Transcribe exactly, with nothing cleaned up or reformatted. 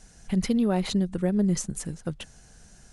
Continuation of the reminiscences of